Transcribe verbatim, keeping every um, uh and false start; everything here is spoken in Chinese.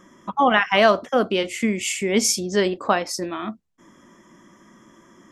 后来还有特别去学习这一块是吗？